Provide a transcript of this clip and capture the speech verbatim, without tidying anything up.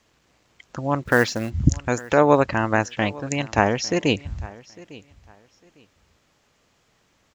The one person has double the combat strength of the entire city.